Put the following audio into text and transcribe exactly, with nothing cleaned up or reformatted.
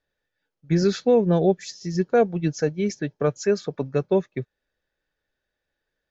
Безусловно, общность языка будет содействовать процессу подготовки